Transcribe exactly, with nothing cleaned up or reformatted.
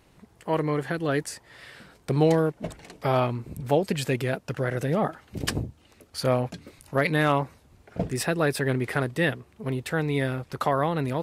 automotive headlights, the more um, voltage they get, the brighter they are. So right now, these headlights are going to be kind of dim. When you turn the uh, the car on in the